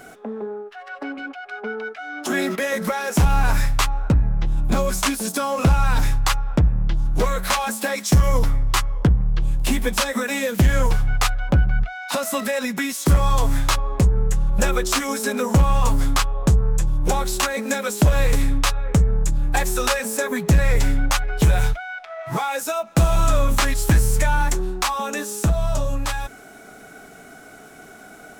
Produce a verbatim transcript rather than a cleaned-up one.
Dream big, rise high. No excuses, don't lie. Work hard, stay true. Keep integrity in view. Hustle daily, be strong. Never choosing the wrong. Walk straight, never sway. Excellence every day. Yeah. Rise above, reach the sky.